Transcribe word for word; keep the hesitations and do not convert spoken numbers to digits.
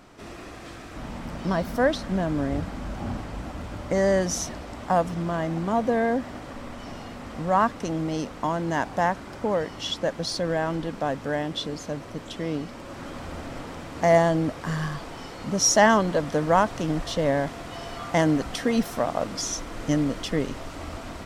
My first memory is of my mother rocking me on that back porch that was surrounded by branches of the tree. And uh, the sound of the rocking chair and the tree frogs in the tree.